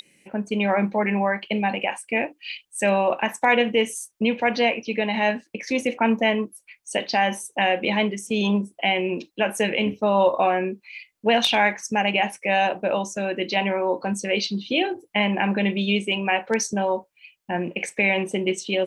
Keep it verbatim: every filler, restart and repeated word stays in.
continue our important work in Madagascar. So as part of this new project, you're going to have exclusive content such as uh, behind the scenes and lots of info on whale sharks, Madagascar, but also the general conservation field. And I'm going to be using my personal um, experience in this field